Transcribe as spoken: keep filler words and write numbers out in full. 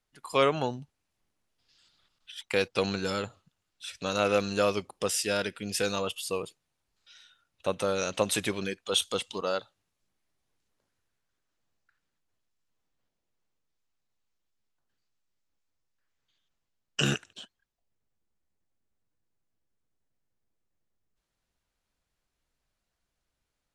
de correr o mundo. Acho que é tão melhor. Acho que não há nada melhor do que passear e conhecer novas pessoas. Tanto, é tanto sítio bonito para, para explorar.